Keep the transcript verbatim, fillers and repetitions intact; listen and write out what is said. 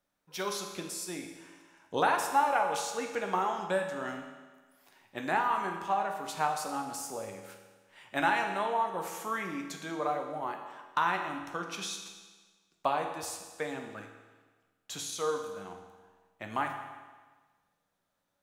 Joseph can see. Last night I was sleeping in my own bedroom, and now I'm in Potiphar's house and I'm a slave. And I am no longer free to do what I want. I am purchased by this family to serve them. And my